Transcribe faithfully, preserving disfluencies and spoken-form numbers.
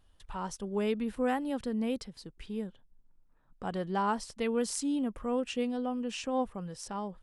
It passed away before any of the natives appeared, but at last they were seen approaching along the shore from the south.